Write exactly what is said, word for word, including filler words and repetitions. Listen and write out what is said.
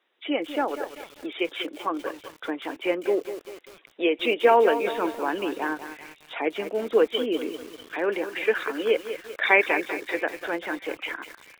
见效的一些情况的专项监督，也聚焦了预算管理啊、财经工作纪律，还有两市行业开展组织的专项检查，